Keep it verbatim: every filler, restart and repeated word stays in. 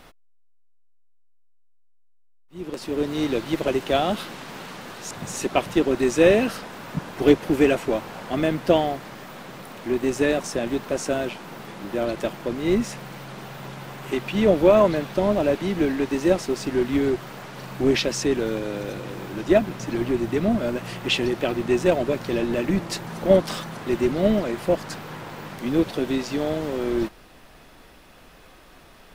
Vivre sur une île, vivre à l'écart, c'est partir au désert pour éprouver la foi. En même temps, le désert, c'est un lieu de passage vers la terre promise. Et puis on voit en même temps dans la Bible, le désert, c'est aussi le lieu où est chassé le, le diable, c'est le lieu des démons. Et chez les pères du désert, on voit que la, la lutte contre les démons est forte. Une autre vision... Euh,